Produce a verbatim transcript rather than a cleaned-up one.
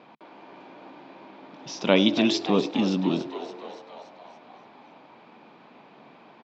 Строительство избы.